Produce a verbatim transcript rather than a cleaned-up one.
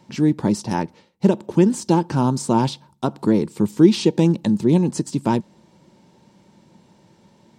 luxury price tag. Hit up quince.com slash upgrade for free shipping and three sixty-five.